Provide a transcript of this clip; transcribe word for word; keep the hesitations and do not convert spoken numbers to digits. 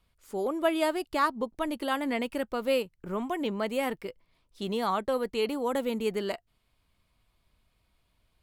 Phone வழியாவே cab book பண்ணிக்கலாம்னு நினைக்கிறப்பவே ரொம்ப நிம்மதியா இருக்கு. இனி ஆட்டோவ தேடி ஓட வேண்டியது இல்ல.